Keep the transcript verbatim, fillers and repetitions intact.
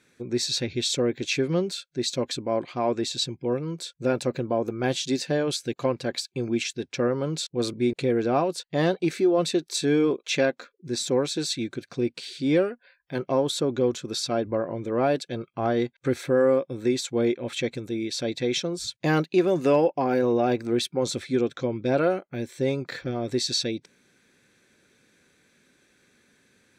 This is a historic achievement. This talks about how this is important. Then talking about the match details, the context in which the tournament was being carried out. And if you wanted to check the sources, you could click here and also go to the sidebar on the right, and I prefer this way of checking the citations. And even though I like the response of U dot com better, I think uh, this is a